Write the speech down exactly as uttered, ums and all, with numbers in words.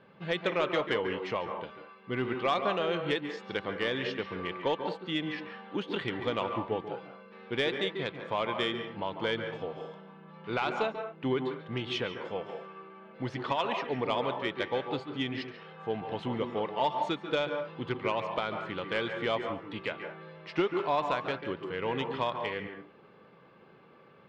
Habt ihr Radio bei euch geschaltet? Wir übertragen euch jetzt den evangelisch reformierten Gottesdienst aus der Kirche Adelboden. Predigt hat Pfarrerin Madeleine Koch. Lesen tut Michel Koch. Musikalisch umrahmt wird der Gottesdienst vom Posaunenchor achtzehnten und der Brassband Philadelphia Frutigen. Das Stück ansagen tut Veronika Ehm.